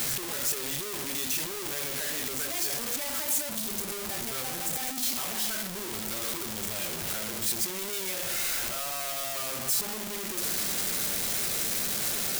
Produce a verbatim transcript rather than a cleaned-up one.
ситуация ведет, где чего, наверное, какие-то записи. Вот я хотела бы, чтобы было так. Да. А может так было, да, откуда мы знаем, как это все. Тем не менее, сколько будет...